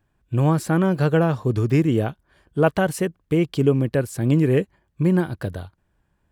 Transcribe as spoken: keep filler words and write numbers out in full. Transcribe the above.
ᱱᱚᱣᱟ ᱥᱟᱱᱟᱜᱷᱟᱜᱟᱲᱟ ᱦᱩᱫᱽᱦᱩᱫᱤ ᱨᱮᱭᱟᱜ ᱞᱟᱛᱟᱨ ᱥᱮᱫ ᱯᱮ ᱠᱤᱞᱳᱢᱤᱴᱟᱨ ᱥᱟᱸᱜᱤᱧ ᱨᱮ ᱢᱮᱱᱟᱜ ᱟᱠᱟᱫᱟ ᱾